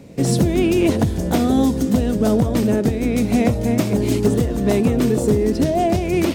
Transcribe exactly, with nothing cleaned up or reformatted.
It's free, oh, where I wanna be, is living in the city.